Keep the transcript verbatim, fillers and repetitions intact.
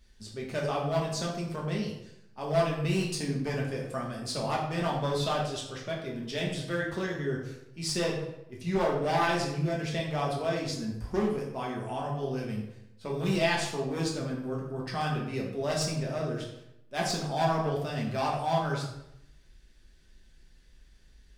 It's because I wanted something for me. I wanted me to benefit from it. And so I've been on both sides of this perspective. And James is very clear here. He said, if you are wise and you understand God's ways, then prove it by your honorable living. So when we ask for wisdom and we're, we're trying to be a blessing to others, that's an honorable thing. God honors